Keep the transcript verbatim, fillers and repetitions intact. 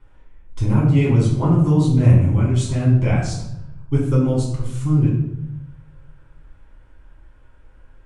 Thénardier was one of those men who understand best, with the most profundity,